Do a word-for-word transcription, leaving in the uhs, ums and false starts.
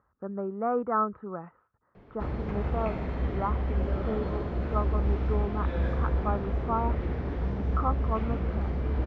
Then they lay down to rest. Jack in the bed, Rat in the table, Dog on the doormat, Cat by the fire, and the Cock on the chest.